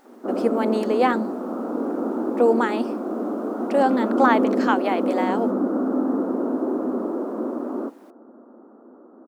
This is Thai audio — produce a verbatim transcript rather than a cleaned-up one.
หนูพิมพ์วันนี้หรือยังรู้ไหมเรื่องนั้นกลายเป็นข่าวใหญ่ไปแล้ว